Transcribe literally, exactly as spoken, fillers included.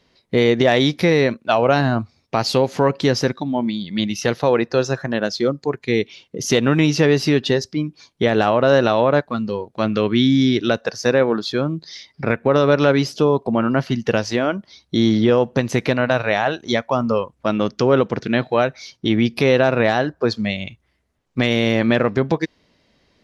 Eh, de ahí que ahora pasó Forky a ser como mi, mi inicial favorito de esa generación, porque si en un inicio había sido Chespin, y a la hora de la hora, cuando, cuando vi la tercera evolución, recuerdo haberla visto como en una filtración, y yo pensé que no era real. Ya cuando, cuando tuve la oportunidad de jugar y vi que era real, pues me, me, me rompió un poquito.